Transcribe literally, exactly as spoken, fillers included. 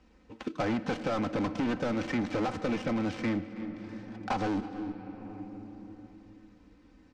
היית שם, אתה מכיר את האנשים, שלחת לשם אנשים, אבל